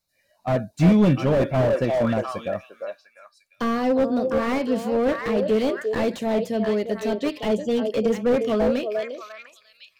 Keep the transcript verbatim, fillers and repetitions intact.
Uh, do you enjoy politics in Mexico? I will not lie, before I didn't. I tried to avoid the topic. I think it is very polemic.